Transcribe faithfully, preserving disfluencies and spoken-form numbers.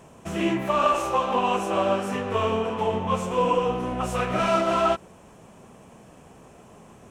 Linfas famosas e tão bom gostoso, a sagrada